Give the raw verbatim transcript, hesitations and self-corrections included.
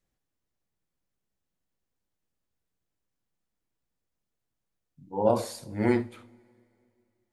Nossa, muito.